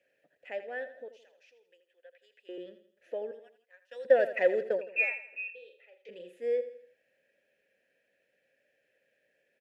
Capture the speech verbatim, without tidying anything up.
台湾或少数民族的批评，佛罗里达州的财务总监派屈尼斯